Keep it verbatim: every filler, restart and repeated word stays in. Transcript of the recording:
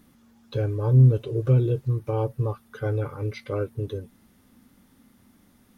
Der Mann mit Oberlippenbart macht keine Anstalten, den